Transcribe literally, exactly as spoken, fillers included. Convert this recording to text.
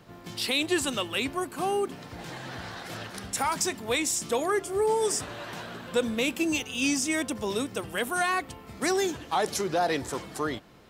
Changes in the labor code? Toxic waste storage rules? The Making It Easier to Pollute the River Act? Really? I threw that in for free.